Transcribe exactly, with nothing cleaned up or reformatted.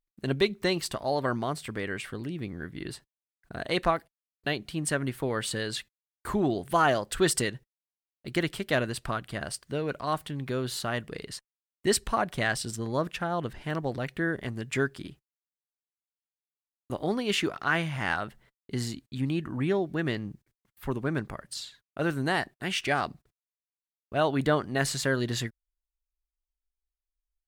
And a big thanks to all of our monster baiters for leaving reviews. Uh, A P O C nineteen seventy-four says, "Cool, vile, twisted. I get a kick out of this podcast, though it often goes sideways. This podcast is the love child of Hannibal Lecter and the Jerky. The only issue I have is you need real women for the women parts. Other than that, nice job." Well, we don't necessarily disagree.